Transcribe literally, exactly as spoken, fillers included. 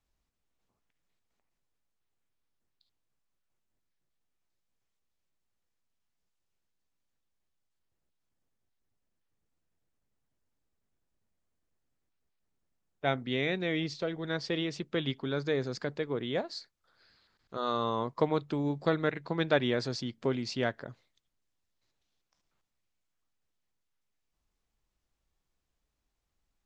También he visto algunas series y películas de esas categorías. Ah, como tú, ¿cuál me recomendarías así, policíaca?